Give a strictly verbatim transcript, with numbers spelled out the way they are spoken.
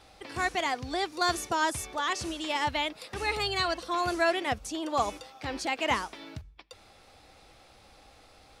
Carpet at Live Love Spa's Splash Media event, and we're hanging out with Holland Roden of Teen Wolf. Come check it out.